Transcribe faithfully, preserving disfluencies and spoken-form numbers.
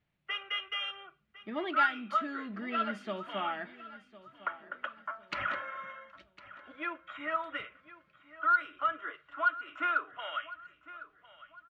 You've only gotten two greens so far. You killed it. three hundred twenty-two points.